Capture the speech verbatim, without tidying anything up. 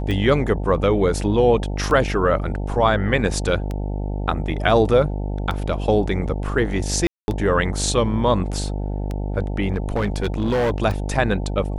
The younger brother was Lord Treasurer and Prime Minister, and the elder, after holding the Privy Seal during some months, had been appointed Lord Lieutenant of